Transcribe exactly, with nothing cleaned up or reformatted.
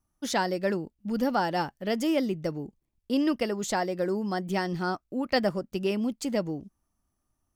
ಶಾಲೆಗಳು ಬುಧವಾರ ರಜೆಯಲ್ಲಿದ್ದವು, ಇನ್ನು ಕೆಲವು ಶಾಲೆಗಳು ಮಧ್ಯಾಹ್ನ ಊಟದ ಹೊತ್ತಿಗೆ ಮುಚ್ಚಿದವು.